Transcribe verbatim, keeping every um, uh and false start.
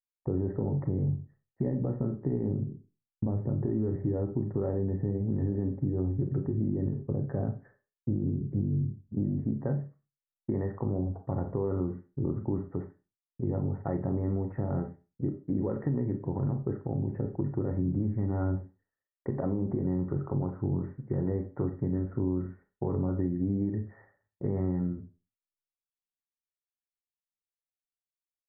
Entonces, como que sí hay bastante, bastante diversidad cultural en ese, en ese sentido. Yo creo que si vienes por acá y, y, y visitas, tienes como para todos los, los gustos, digamos. Hay también muchas, i- igual que en México, bueno, pues como muchas culturas indígenas que también tienen pues como sus dialectos, tienen sus formas de vivir. em,